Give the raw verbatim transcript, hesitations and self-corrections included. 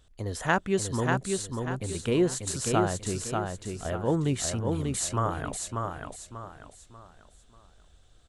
In his happiest, in his moments, happiest moments, in the gayest, in the society, gayest society, I have only seen him smile, smile, smile, smile.